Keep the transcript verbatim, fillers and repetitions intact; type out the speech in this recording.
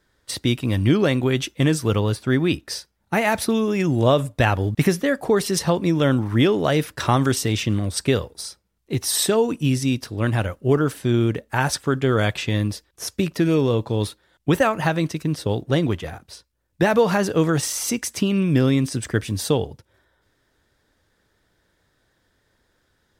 speaking a new language in as little as three weeks. I absolutely love Babbel because their courses help me learn real-life conversational skills. It's so easy to learn how to order food, ask for directions, speak to the locals without having to consult language apps. Babbel has over sixteen million subscriptions sold.